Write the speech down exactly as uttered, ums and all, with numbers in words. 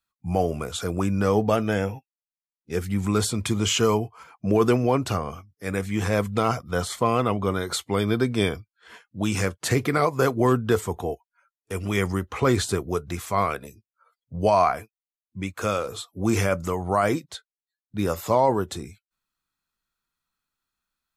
moments. And we know by now, if you've listened to the show more than one time, and if you have not, that's fine. I'm going to explain it again. We have taken out that word difficult and we have replaced it with defining. Why? Because we have the right, the authority,